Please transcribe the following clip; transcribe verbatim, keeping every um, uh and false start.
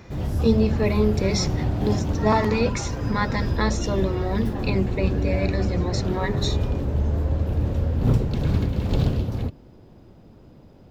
Indiferentes, los Daleks matan a Solomon en frente de los demás humanos.